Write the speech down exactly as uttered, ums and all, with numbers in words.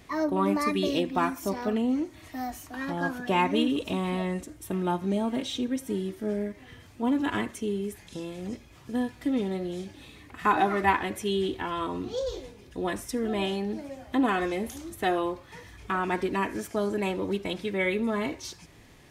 going to be a box opening of Gabby and some love mail that she received for one of the aunties in the community. However, that auntie um, wants to remain anonymous, so um, I did not disclose the name, but we thank you very much.